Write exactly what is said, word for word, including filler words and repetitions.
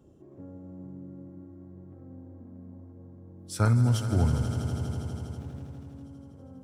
Salmos uno.